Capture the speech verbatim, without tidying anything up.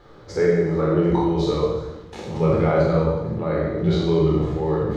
Stadium was like really cool, so let the guys know like just a little bit before.